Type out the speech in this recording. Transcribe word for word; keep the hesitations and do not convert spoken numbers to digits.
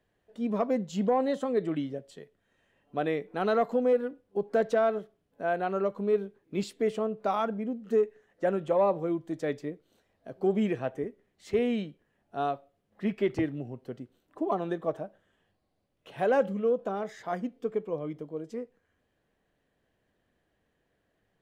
কিভাবে জীবনের সঙ্গে জড়িয়ে যাচ্ছে, মানে নানা রকমের অত্যাচার, নানা রকমের নিষ্পেষণ, তার বিরুদ্ধে যেন জবাব হয়ে উঠতে চাইছে কবির হাতে সেই ক্রিকেটের মুহূর্তটি। খুব আনন্দের কথা। খেলাধুলো তার সাহিত্যকে প্রভাবিত করেছে।